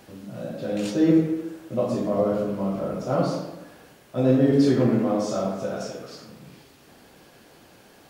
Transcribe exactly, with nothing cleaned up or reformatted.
uh, Jane and Steve, but not too far away from my parents' house. And they moved two hundred miles south to Essex.